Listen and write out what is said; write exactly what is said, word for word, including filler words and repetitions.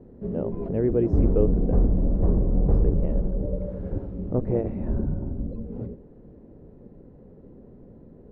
No, can everybody see both of them? Yes, they can. Okay.